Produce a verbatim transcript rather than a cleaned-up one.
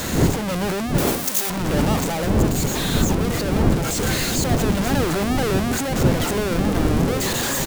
கொஞ்சம் ரொம்ப வேணும்னா வளைஞ்சிச்சு அப்படியே தொலைஞ்சிச்சு. ஸோ அப்போ இந்த மாதிரி ரொம்ப லென்த்தியாக போகிறதுல வந்து நம்ம வந்து